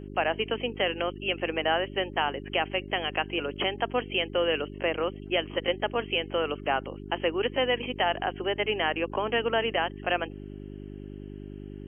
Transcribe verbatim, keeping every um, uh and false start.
parásitos internos y enfermedades dentales que afectan a casi el ochenta por ciento de los perros y al setenta por ciento de los gatos. Asegúrese de visitar a su veterinario con regularidad para mantener